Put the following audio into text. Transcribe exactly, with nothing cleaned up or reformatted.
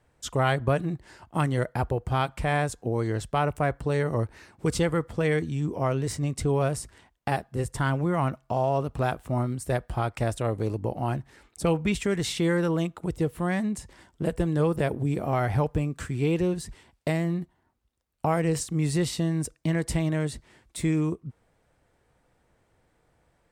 subscribe button on your Apple Podcast or your Spotify player or whichever player you are listening to us at this time. We're on all the platforms that podcasts are available on. So be sure to share the link with your friends. Let them know that we are helping creatives and artists, musicians, entertainers to